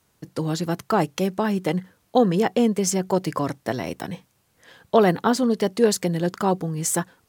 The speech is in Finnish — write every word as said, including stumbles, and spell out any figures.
Ne tuhosivat kaikkein pahiten omia entisiä kotikortteleitani. Olen asunut ja työskennellyt kaupungissa